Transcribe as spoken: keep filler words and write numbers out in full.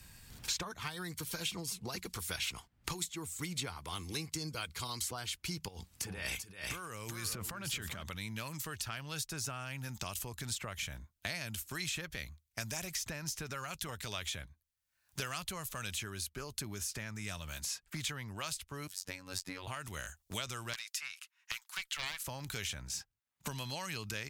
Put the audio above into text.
Start hiring professionals like a professional. Post your free job on linkedin dot com slash people today. today. Burrow, Burrow is a furniture is a company known for timeless design and thoughtful construction and free shipping. And that extends to their outdoor collection. Their outdoor furniture is built to withstand the elements, featuring rust-proof stainless steel hardware, weather-ready teak, and quick-dry foam cushions. For Memorial Day,